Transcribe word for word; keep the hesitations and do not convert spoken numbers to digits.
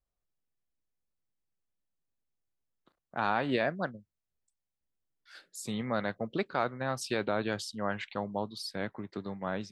Ah, e é, mano. Sim, mano, é complicado, né? A ansiedade, assim, eu acho que é o mal do século e tudo mais.